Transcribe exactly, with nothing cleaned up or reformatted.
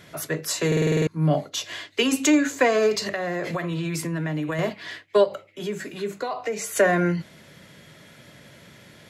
That's a bit too much. These do fade uh, when you're using them anyway, but you've you've got this um,